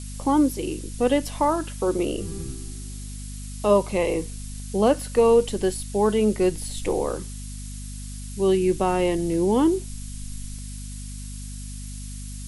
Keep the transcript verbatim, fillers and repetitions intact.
clumsy, but it's hard for me. Okay, let's go to the sporting goods store. Will you buy a new one?